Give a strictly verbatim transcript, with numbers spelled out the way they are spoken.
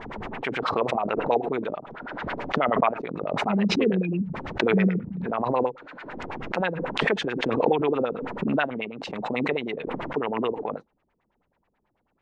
就是合法的、高贵的、正儿八经的法兰西人，对，然后，但确实整个欧洲的难民情况应该也不容乐观。